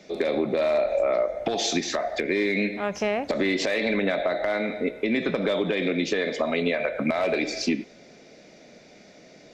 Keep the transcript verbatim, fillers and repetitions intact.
Garuda uh, post restructuring. Okay. Tapi saya ingin menyatakan ini tetap Garuda Indonesia yang selama ini Anda kenal dari sisi